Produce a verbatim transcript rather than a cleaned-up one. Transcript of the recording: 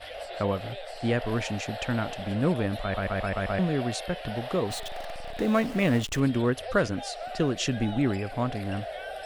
However, the apparition should turn out to be no vampire, only a respectable ghost. They might manage to endure its presence, till it should be weary of haunting them.